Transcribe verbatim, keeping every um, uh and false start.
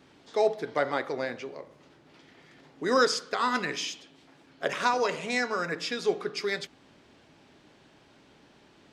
sculpted by Michelangelo. We were astonished at how a hammer and a chisel could transform